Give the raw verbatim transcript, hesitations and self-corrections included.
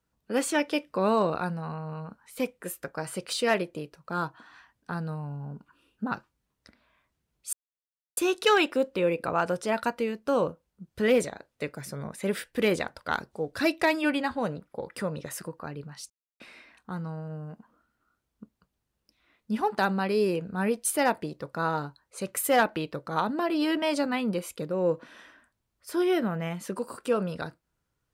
私は結構、あの、セックスとかセクシュアリティとか、あの、まあ、性教育っていうよりかはどちらかというと、プレジャーっていうかそのセルフプレジャーとか、こう快感寄りな方にこう興味がすごくありました。あの、日本ってあんまりマリッジセラピーとかセックスセラピーとかあんまり有名じゃないんですけど、そういうのね、すごく興味があって、